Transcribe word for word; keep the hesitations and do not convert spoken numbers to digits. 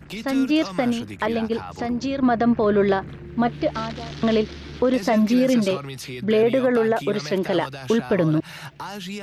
സഞ്ചീർ സനി അല്ലെങ്കിൽ സഞ്ചീർ മതം പോലുള്ള മറ്റ് ആചാരങ്ങളിൽ ഒരു സഞ്ചീറിന്റെ ബ്ലേഡുകളുള്ള ഒരു ശൃംഖല ഉൾപ്പെടുന്നു.